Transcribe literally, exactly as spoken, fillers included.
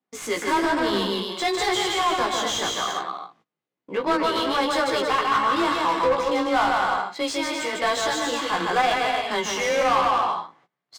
此刻的你真正需要的是什么？如果你因为这礼拜熬夜好多天了，所以现在觉得身体很累、很虚弱，